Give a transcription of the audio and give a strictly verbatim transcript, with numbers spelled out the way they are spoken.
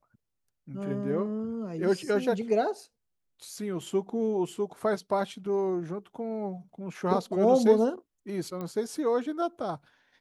Entendeu? Ah, aí eu, sim, eu já de graça. Sim, o suco, o suco faz parte do junto com, com o Do churrasco. Eu não sei, combo, se- né? isso, eu não sei se hoje ainda tá.